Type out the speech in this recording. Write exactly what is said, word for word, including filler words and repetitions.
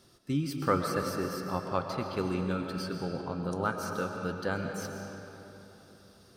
These processes are particularly noticeable on the last of the dance